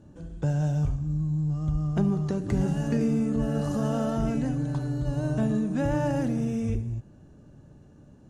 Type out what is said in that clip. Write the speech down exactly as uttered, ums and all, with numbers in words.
المتكبر الخالق البارئ.